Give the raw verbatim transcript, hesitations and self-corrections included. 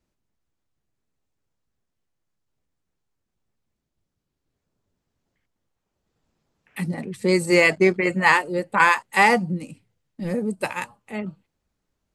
انا الفيزياء دي بتع- بتعقدني بتعقد.